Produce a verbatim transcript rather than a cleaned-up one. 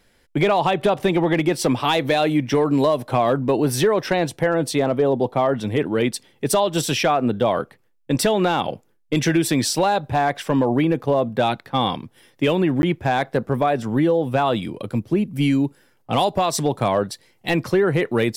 We get all hyped up thinking we're going to get some high-value Jordan Love card, but with zero transparency on available cards and hit rates, it's all just a shot in the dark. Until now, introducing Slab Packs from Arena Club dot com, the only repack that provides real value, a complete view on all possible cards, and clear hit rates